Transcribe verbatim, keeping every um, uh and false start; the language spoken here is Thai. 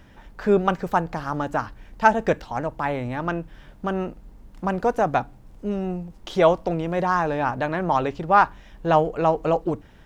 คือมันคือฟันกรามมาจ้ะถ้าถ้าเกิดถอนออกไปอย่างเงี้ยมันมันมันก็จะแบบเคี้ยวตรงนี้ไม่ได้เลยอ่ะดังนั้นหมอเลยคิดว่าเราเราเราอุด